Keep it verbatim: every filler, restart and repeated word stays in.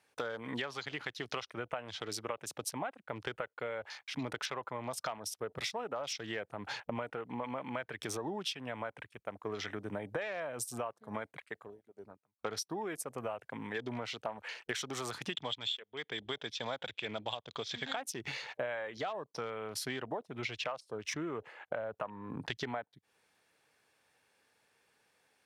Я взагалі хотів трошки детальніше розібратись по цим метрикам. Ти так, ми так широкими мазками з тобою пройшли, да, що є там метрики залучення, метрики, там, коли вже людина йде з додатком, метрики, коли людина там користується додатком. Я думаю, що там, якщо дуже захотіть, можна ще бити і бити ці метрики на багато класифікацій. Mm-hmm. Я от в своїй роботі дуже часто чую там такі метрики.